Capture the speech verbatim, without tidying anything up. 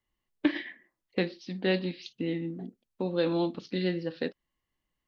C'est super difficile. Faut vraiment, parce que j'ai déjà fait